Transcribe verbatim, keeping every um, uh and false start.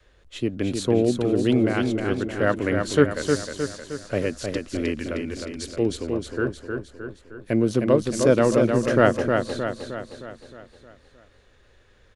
She had been sold to the ringmaster of a traveling circus. I had stipulated on the disposal of her, and was about to set out on her travels.